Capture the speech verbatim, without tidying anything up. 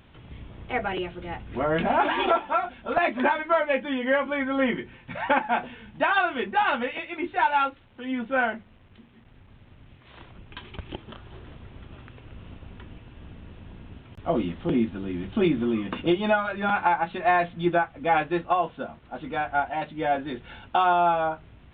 Everybody, I forgot. Word. Alexis, happy birthday to you, girl. Please believe it. Donovan, Donovan, any shout outs for you, sir? Oh yeah, please believe it. Please believe it. And, you know, you know, I, I should ask you guys this also. I should uh, ask you guys this. Uh,